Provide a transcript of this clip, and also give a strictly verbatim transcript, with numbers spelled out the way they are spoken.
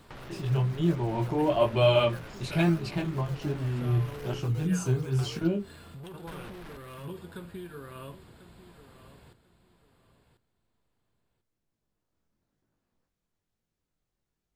Ich noch nie in Marokko, aber ich kenne ich kenn manche, die da schon hin sind. Ist es schön? Hold the computer up.